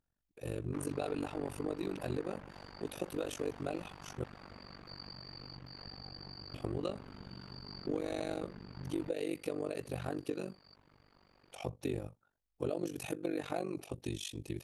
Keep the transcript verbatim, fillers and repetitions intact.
آه بننزل بقى باللحمه المفرومه دي ونقلبها، وتحط بقى شويه ملح وشويه حموضه، وتجيب بقى ايه كام ورقه ريحان كده تحطيها، ولو مش بتحب الريحان متحطيش، انت